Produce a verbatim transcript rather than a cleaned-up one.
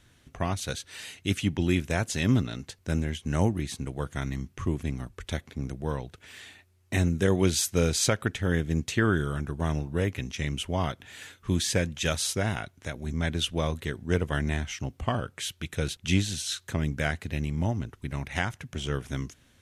process. If you believe that's imminent, then there's no reason to work on improving or protecting the world. And there was the Secretary of Interior under Ronald Reagan, James Watt, who said just that, that we might as well get rid of our national parks because Jesus is coming back at any moment. We don't have to preserve them